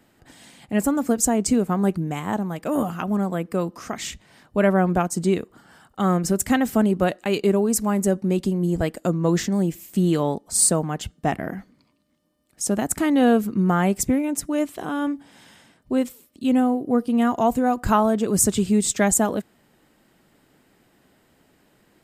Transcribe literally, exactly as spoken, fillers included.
And it's on the flip side too. If I'm like mad, I'm like, oh, I want to like go crush whatever I'm about to do. Um, so it's kind of funny, but I, it always winds up making me like emotionally feel so much better. So that's kind of my experience with, um, with, you know, working out all throughout college. It was such a huge stress outlet.